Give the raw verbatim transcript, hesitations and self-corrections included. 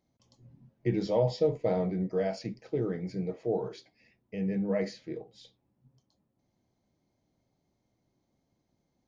It is also found in grassy clearings in the forest and in rice fields.